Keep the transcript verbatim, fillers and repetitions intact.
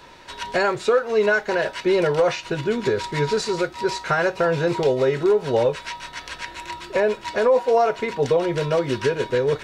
And I'm certainly not going to be in a rush to do this, because this is a, this kind of turns into a labor of love. And an awful lot of people don't even know you did it. They look